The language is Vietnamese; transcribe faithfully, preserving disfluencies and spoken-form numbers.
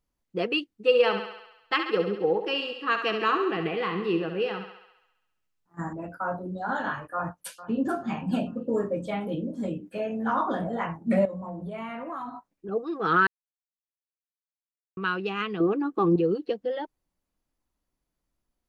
Để biết chi không? Tác dụng của cái thoa kem đó là để làm gì bà biết không? À, để coi tôi nhớ lại coi. Kiến thức hạn hẹp của tôi về trang điểm thì kem lót là để làm đều màu da đúng không? Đúng rồi. Màu da nữa, nó còn giữ cho cái lớp